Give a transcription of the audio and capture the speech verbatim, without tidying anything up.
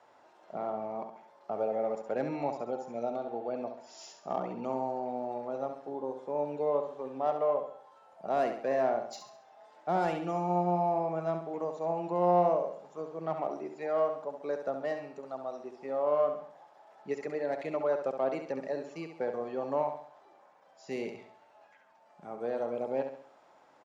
Uh, a ver, a ver, a ver, esperemos a ver si me dan algo bueno. Ay, no, me dan puros hongos, soy malo. Ay, P H. Ay, no, me dan puros hongos. Eso es una maldición, completamente una maldición. Y es que miren, aquí no voy a tapar ítem, él sí, pero yo no. Sí. A ver, a ver, a ver.